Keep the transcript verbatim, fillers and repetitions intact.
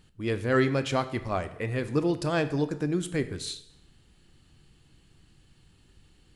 We are very much occupied and have little time to look at the newspapers.